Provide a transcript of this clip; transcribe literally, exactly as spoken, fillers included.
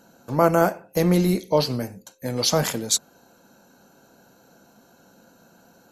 Su hermana Emily Osment en Los Ángeles.